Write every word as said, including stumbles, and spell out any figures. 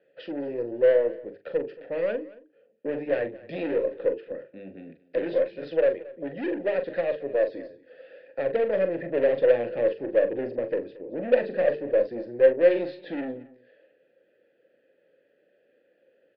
actually in love with Coach Prime or the idea of Coach Prime? Mm-hmm. And this, this is what I mean. When you watch a college football season, I don't know how many people watch a lot of college football, but this is my favorite sport. When you watch a college football season, they're raised to